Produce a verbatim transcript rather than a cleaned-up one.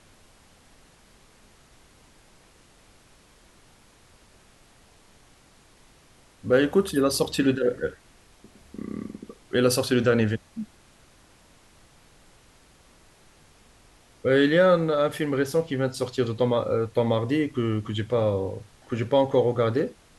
Bah écoute, il a sorti le, der- euh, il a sorti le dernier film. Euh, il y a un, un film récent qui vient de sortir de Tom, euh, Tom Hardy que, que j'ai pas, que j'ai pas encore regardé.